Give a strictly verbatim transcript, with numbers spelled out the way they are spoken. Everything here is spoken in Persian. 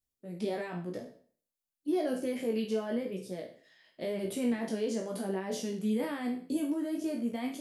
گرم بوده. یه نکته خیلی جالبی که توی نتایج مطالعهشون دیدن این بوده که دیدن که